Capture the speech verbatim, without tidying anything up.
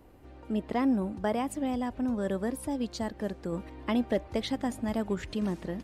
मित्रांनो, बऱ्याच वेळेला आपण वरवरचा विचार करतो आणि प्रत्यक्षात असणाऱ्या गोष्टी मात्र